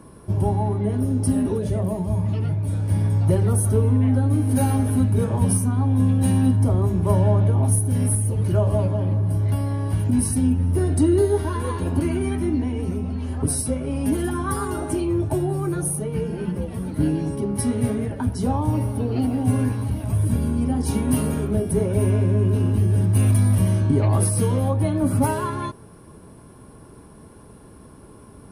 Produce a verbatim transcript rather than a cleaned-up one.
Barnen du och jag, denna stunden framför brasan utan vardagsstress och krav. Nu sitter du här bredvid mig och säger allting ordnar sig. Vilken tur att jag får fira jul med dig. Jag såg en stjärna